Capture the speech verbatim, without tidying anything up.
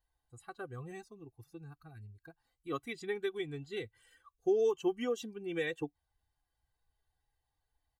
사자 명예훼손으로 고소된 사건 아닙니까? 이게 어떻게 진행되고 있는지 고 조비오 신부님의 조